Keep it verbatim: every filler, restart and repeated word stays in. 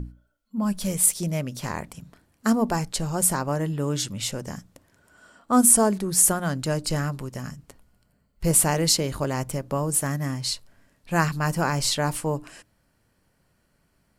ما که اسکی نمی کردیم، اما بچه ها سوار لوژ می شدند. آن سال دوستان آنجا جمع بودند. پسر شیخ الاطباء و زنش، رحمت و اشرف و